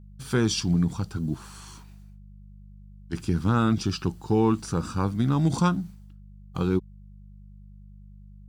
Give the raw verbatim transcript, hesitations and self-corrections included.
נפש ומנוחת הגוף. וכיוון שיש לו כל צרכיו מן המוכן, הרי